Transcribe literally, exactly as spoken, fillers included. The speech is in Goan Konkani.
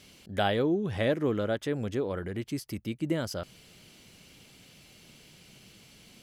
डायोउ हॅर रोलराचे म्हजे ऑर्डरीची स्थिती कितें आसा?